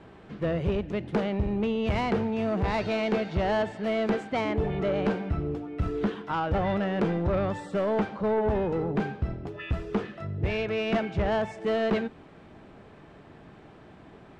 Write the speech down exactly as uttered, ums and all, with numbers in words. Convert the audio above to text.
The heat between me and you, how can you just leave me standing alone in a world so cold? Baby, I'm just a